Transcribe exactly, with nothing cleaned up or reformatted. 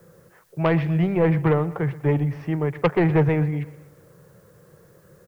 com umas linhas brancas dele em cima, tipo aqueles desenhos